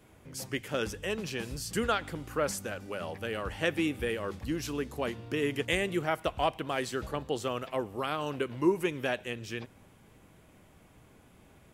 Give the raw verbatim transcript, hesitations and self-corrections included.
because engines do not compress that well. They are heavy, they are usually quite big, and you have to optimize your crumple zone around moving that engine.